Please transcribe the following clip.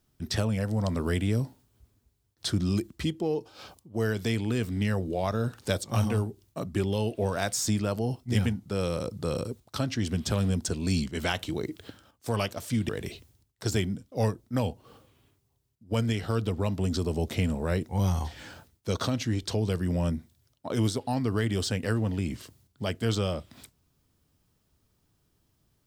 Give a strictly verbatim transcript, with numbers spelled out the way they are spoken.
and telling everyone on the radio to li- people where they live near water that's uh-huh. under, uh, below, or at sea level. They've yeah. been the the country's been telling them to leave, evacuate for like a few days already, because they or no, when they heard the rumblings of the volcano, right? Wow, the country told everyone. It was on the radio saying everyone leave. Like there's a